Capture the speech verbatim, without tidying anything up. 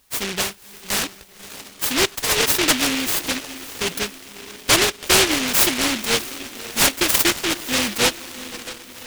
Aslında ben sinek tarlasında büyümüştüm dedi. Demek ki en iyisi buydu. Zaten çok mutluydu.